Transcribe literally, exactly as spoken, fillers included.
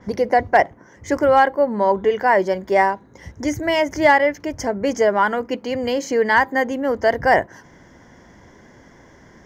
नदी के तट पर शुक्रवार को मॉक ड्रिल का आयोजन किया, जिसमें एस डी आर एफ के छब्बीस जवानों की टीम ने शिवनाथ नदी में उतरकर